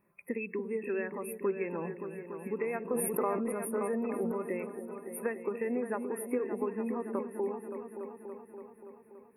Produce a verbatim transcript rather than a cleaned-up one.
který důvěřuje Hospodinu. Bude jako strom zasazený u vody, své kořeny zapustil u vodního toku,